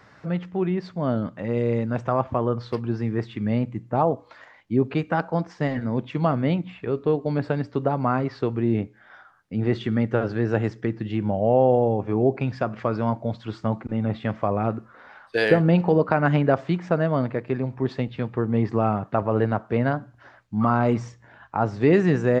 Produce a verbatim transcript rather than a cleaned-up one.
Exatamente por isso, mano. É, nós estava falando sobre os investimentos e tal. E o que está acontecendo? Ultimamente, eu estou começando a estudar mais sobre investimento, às vezes, a respeito de imóvel, ou quem sabe fazer uma construção, que nem nós tínhamos falado. Certo. Também colocar na renda fixa, né, mano? Que aquele um por cento por mês lá tá valendo a pena. Mas, às vezes, é